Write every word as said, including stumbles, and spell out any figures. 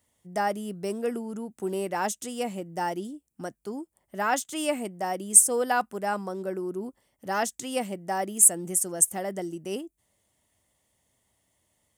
ಹೆದ್ದಾರಿ ಬೆಂಗಳೂರು ಪುಣೆ ರಾಷ್ಟ್ರೀಯ ಹೆದ್ದಾರಿ ಮತ್ತು ರಾಷ್ಟ್ರೀಯ ಹೆದ್ದಾರಿ ಸೋಲಾಪುರ ಮಂಗಳೂರು ರಾಷ್ಟ್ರೀಯ ಹೆದ್ದಾರಿ ಸಂಧಿಸುವ ಸ್ಥಳದಲ್ಲಿದೆ.